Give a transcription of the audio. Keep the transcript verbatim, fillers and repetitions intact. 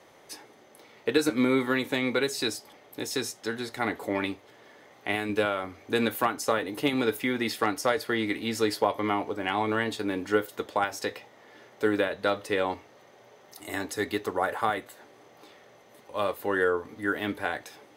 It doesn't move or anything, but it's just, it's just, they're just kind of corny. And uh, then the front sight, it came with a few of these front sights where you could easily swap them out with an Allen wrench and then drift the plastic through that dovetail and to get the right height uh, for your, your impact.